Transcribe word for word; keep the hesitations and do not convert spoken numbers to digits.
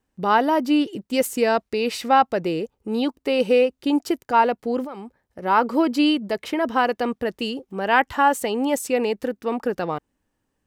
बालाजी इत्यस्य पेश्वा पदे नियुक्तेः किञ्चित्कालपूर्वं, राघोजी दक्षिणभारतं प्रति मराठा सैन्यस्य नेतृत्वं कृतवान्।